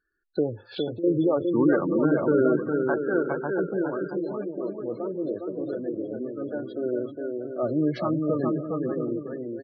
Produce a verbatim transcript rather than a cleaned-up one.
对，是比较久远了，还是还是这样。我当时也是住在那边，但是啊，因为上课那个课那个，所以